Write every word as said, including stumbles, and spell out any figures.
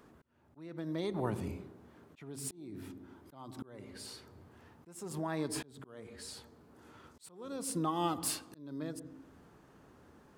We have been made worthy to receive God's grace. This is why it's his grace. So let us not, in the midst